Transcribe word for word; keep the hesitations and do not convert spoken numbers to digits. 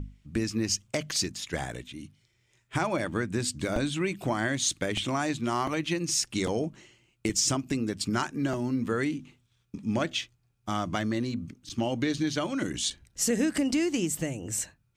business exit strategy. However, this does require specialized knowledge and skill. It's something that's not known very much uh, by many small business owners. So who can do these things?